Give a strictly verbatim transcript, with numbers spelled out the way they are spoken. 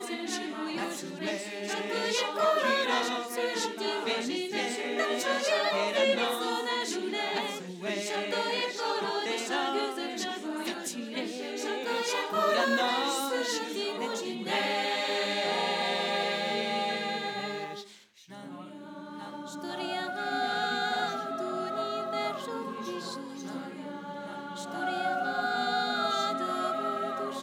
Storia